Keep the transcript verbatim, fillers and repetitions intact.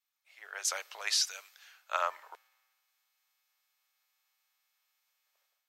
here as I place them. Um,